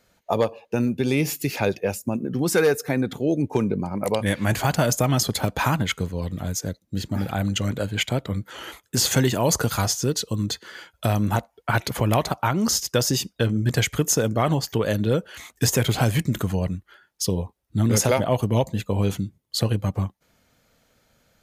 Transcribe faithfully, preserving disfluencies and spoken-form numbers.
Aber dann belest dich halt erstmal. Du musst ja jetzt keine Drogenkunde machen, aber... Ja, mein Vater ist damals total panisch geworden, als er mich mal mit einem Joint erwischt hat und ist völlig ausgerastet und ähm, hat, hat vor lauter Angst, dass ich äh, mit der Spritze im Bahnhofsklo ende, ist der total wütend geworden. So. Ne? Und ja, das klar. Hat mir auch überhaupt nicht geholfen. Sorry, Papa.